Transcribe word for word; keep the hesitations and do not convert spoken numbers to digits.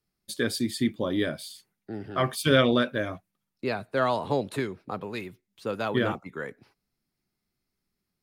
S E C play. Yes. Mm-hmm. I would consider that a letdown. Yeah. They're all at home too, I believe. So that would yeah. not be great.